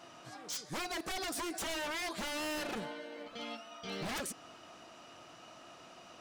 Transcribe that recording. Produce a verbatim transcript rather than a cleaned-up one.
¿Dónde están los hinchas de Boca?